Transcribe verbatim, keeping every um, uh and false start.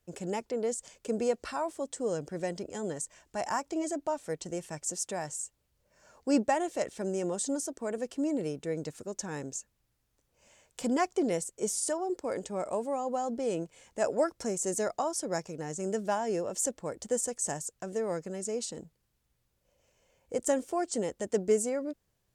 And connectedness can be a powerful tool in preventing illness by acting as a buffer to the effects of stress. We benefit from the emotional support of a community during difficult times. Connectedness is so important to our overall well-being that workplaces are also recognizing the value of support to the success of their organization. It's unfortunate that the busier